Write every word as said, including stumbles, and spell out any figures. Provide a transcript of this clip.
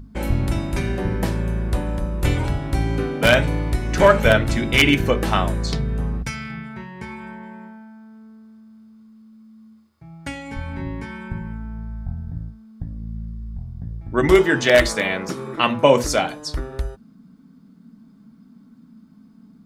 Then, torque them to eighty foot-pounds. Remove your jack stands on both sides.